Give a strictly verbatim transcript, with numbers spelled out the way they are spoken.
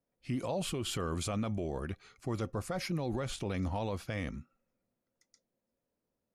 He also serves on the board for the Professional Wrestling Hall of Fame.